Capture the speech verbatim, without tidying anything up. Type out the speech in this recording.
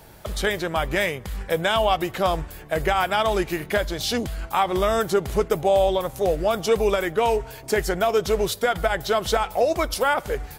I'm changing my game, and now I become a guy not only can catch and shoot, I've learned to put the ball on the floor. One dribble, let it go, takes another dribble, step back, jump shot, over traffic.